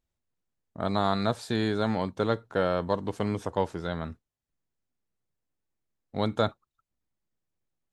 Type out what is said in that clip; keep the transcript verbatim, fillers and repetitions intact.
انا عن نفسي زي ما قلت لك آه، برضو فيلم ثقافي زي ما انا. وانت؟